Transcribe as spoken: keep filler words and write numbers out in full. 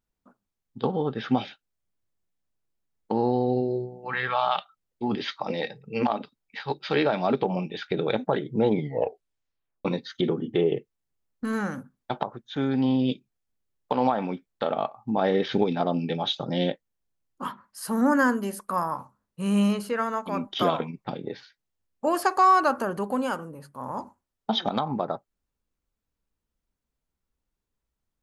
どうですまあ、それは、どうですかね。まあ、そ、それ以外もあると思うんですけど、やっぱりメインの骨付き鳥で、うん。やっぱ普通に、この前も行ったら、前すごい並んでましたね。あ、そうなんですか。ええ、知らなか人気あるった。みたいです。大阪だったらどこにあるんですか？確か難波だっ